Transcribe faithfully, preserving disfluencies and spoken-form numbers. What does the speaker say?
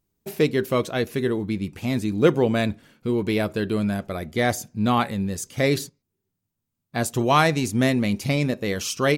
figured, folks, I figured it would be the pansy liberal men who will be out there doing that, but I guess not in this case. As to why these men maintain that they are straight,